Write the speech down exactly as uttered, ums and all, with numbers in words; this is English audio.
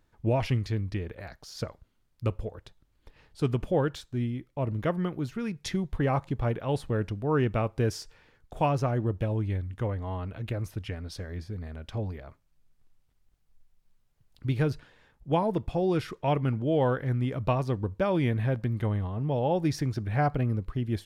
Washington did X. So, the port. So the port, the Ottoman government was really too preoccupied elsewhere to worry about this quasi-rebellion going on against the Janissaries in Anatolia. Because while the Polish-Ottoman War and the Abaza Rebellion had been going on, while all these things had been happening in the previous